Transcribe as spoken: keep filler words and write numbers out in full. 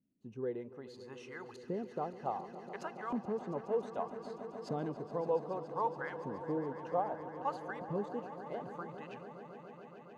Did your rate increases this year with Stamps dot com. It's like your own personal post office. Sign up with promo code PROGRAM for a free trial, plus free postage and free digital.